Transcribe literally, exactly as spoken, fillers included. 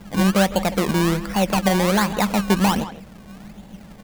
เป็นตัวปกติดีใครจะไปรู้ล่ะอยากไปคิดบ่อย